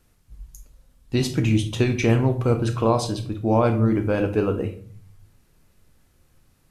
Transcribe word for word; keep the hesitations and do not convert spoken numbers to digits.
This produced two general-purpose classes with wide root availability.